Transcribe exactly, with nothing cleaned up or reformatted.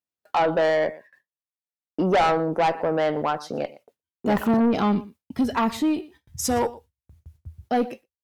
other young Black women watching it. Definitely. Um, because actually, so, like,